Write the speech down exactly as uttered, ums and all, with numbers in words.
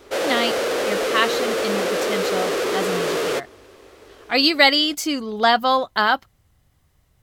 Ignite your passion and your potential as an educator. Are you ready to level up